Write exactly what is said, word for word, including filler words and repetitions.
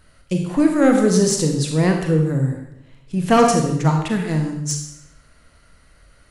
A quiver of resistance ran through her. He felt it and dropped her hands.